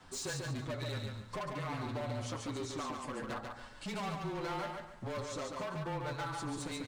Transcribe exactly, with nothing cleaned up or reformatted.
Sent the pavilion, Courtyard, Lord of Shafil Islam for a duck. Keenan bowler was uh, Cotton Bowl and Naqs Hussain